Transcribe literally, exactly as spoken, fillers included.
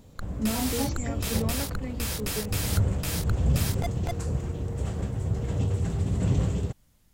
Песня «Акуленок» на ютубе.